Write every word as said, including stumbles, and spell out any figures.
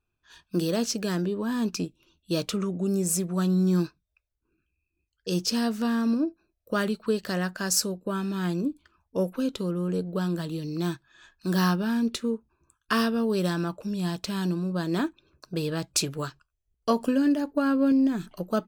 ng'era kigambibwa nti yatulugunyizibwa nnyo. Ekyavaamu kwali kwekalakaasa okw'amaanyi okwetooloola eggwanga lyonna ng'abantu abawera amakumi ataano mu bana be battibwa. Okulonda kwa bonna okwa